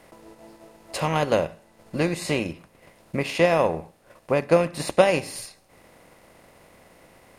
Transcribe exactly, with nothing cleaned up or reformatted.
Tyler, Lucy, Michelle, we're going to space!